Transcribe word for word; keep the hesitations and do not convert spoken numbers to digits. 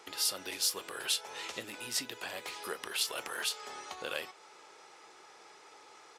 to Sunday slippers and the easy-to-pack gripper slippers that I